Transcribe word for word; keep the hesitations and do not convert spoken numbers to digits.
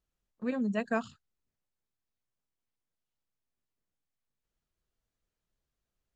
Oui, on est d'accord.